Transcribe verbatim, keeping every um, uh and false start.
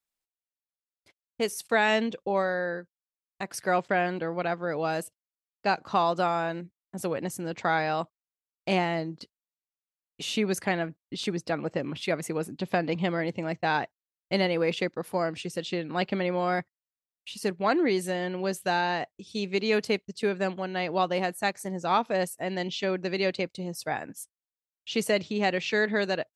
his friend or ex-girlfriend or whatever it was got called on as a witness in the trial, and she was kind of, she was done with him. She obviously wasn't defending him or anything like that in any way, shape, or form. She said she didn't like him anymore. She said one reason was that he videotaped the two of them one night while they had sex in his office and then showed the videotape to his friends. She said he had assured her that